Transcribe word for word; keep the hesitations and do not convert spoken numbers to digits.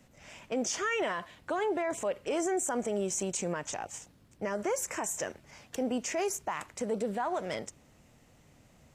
In China, going barefoot isn't something you see too much of. Now, this custom can be traced back to the development